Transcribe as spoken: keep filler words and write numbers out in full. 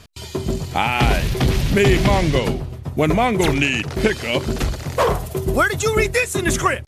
I, me, Mongo. When Mongo need pickup. Where did you read this in the script?